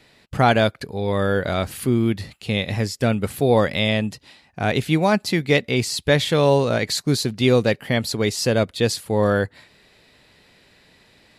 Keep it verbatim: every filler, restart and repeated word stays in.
product or uh, food can, has done before. And uh, if you want to get a special uh, exclusive deal that Cramps Away set up just for